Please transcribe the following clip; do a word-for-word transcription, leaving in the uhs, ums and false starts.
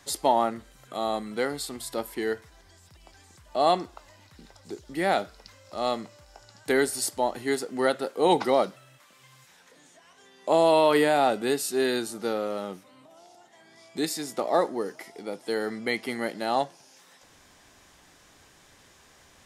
spawn. Um, there's some stuff here. Um, th yeah. Um, there's the spawn. Here's we're at the. Oh god. Oh yeah, this is the. This is the artwork that they're making right now.